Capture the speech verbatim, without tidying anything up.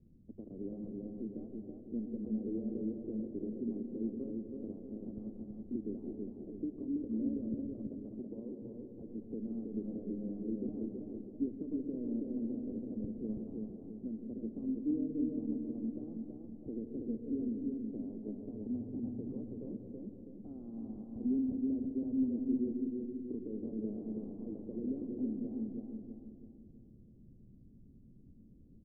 yang sebenarnya lulus yang berisi Manchester litoral. Así como también la de fútbol asisten a la primera línea litoral. Y eso porque esta mención doncs perquè fa uns dies ens vam assabentar que aquestes gestions que està començant a fer costos havien passat ja a municipis propers al de Calella on ja